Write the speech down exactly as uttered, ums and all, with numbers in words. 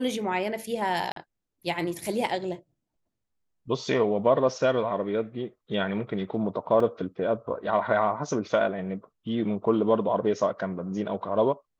تكنولوجي معينة فيها يعني تخليها أغلى؟ بصي، هو بره سعر العربيات دي يعني ممكن يكون متقارب في الفئات، يعني على حسب الفئه، لان في من كل برضه عربيه سواء كان بنزين او كهرباء.